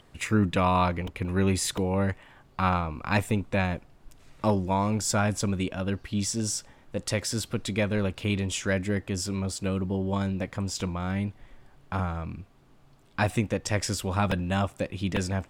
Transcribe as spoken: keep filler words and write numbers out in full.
a true dog and can really score. Um, I think that alongside some of the other pieces that Texas put together, like Hayden Shredrick is the most notable one that comes to mind. Um, I think that Texas will have enough that he doesn't have